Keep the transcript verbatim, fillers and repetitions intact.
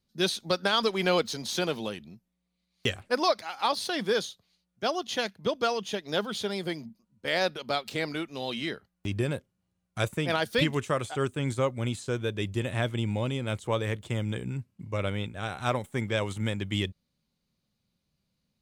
this, but now that we know it's incentive laden. Yeah. And look, I'll say this, Belichick, Bill Belichick never said anything bad about Cam Newton all year. He didn't. I think, and I think people try to stir things up when he said that they didn't have any money and that's why they had Cam Newton. But I mean, I, I don't think that was meant to be a.